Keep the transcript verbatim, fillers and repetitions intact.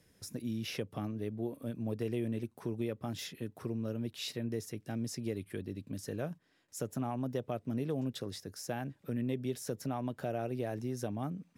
aslında iyi iş yapan ve bu modele yönelik kurgu yapan kurumların ve kişilerin desteklenmesi gerekiyor dedik mesela. Satın alma departmanıyla onu çalıştık. Sen önüne bir satın alma kararı geldiği zaman